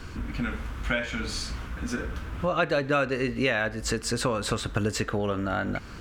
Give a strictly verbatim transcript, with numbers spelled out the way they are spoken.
kind of pressures? Is it? Well, I, I know. Yeah, it's it's it's all it's also political and. and